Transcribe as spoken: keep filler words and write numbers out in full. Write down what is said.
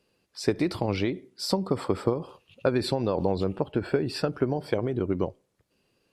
Cet étranger, sans coffre-fort, avait son or dans un portefeuille simplement fermé de ruban.